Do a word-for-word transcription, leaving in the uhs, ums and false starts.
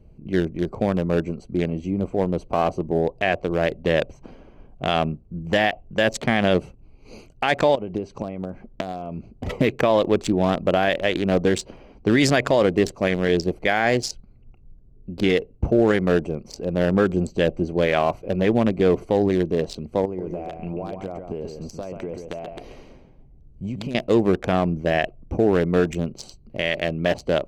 your your corn emergence being as uniform as possible at the right depth. Um, that that's kind of, I call it a disclaimer. Um, call it what you want, but I, I, you know, there's the reason I call it a disclaimer is if guys get poor emergence and their emergence depth is way off, and they want to go foliar this and foliar that and wide drop this and side dress that, you can't overcome that poor emergence and messed up